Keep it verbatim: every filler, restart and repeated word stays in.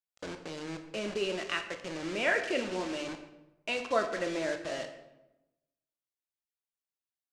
some things, and being an African American woman in corporate America.